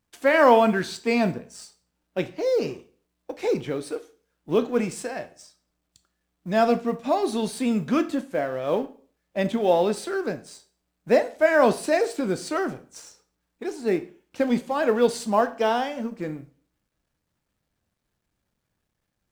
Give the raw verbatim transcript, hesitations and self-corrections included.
Pharaoh understand this. Like, hey, okay, Joseph, look what he says. Now the proposal seemed good to Pharaoh and to all his servants. Then Pharaoh says to the servants, he doesn't say, can we find a real smart guy who can